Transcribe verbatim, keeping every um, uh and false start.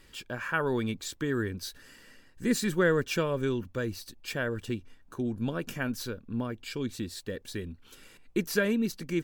a harrowing experience. This is where a Charleville-based charity called My Cancer, My Choices steps in. Its aim is to give